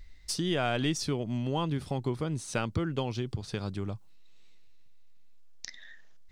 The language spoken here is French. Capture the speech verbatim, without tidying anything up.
Si, à aller sur moins du francophone, c'est un peu le danger pour ces radios-là.